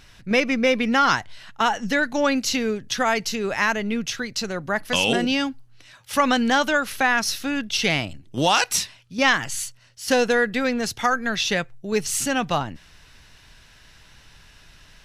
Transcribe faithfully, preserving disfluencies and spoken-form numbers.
Maybe, maybe not. Uh, they're going to try to add a new treat to their breakfast oh. menu from another fast food chain. What? Yes. So they're doing this partnership with Cinnabon.